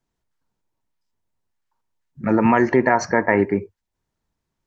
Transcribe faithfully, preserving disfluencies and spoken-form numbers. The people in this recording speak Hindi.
मतलब मल्टीटास्कर टाइप ही।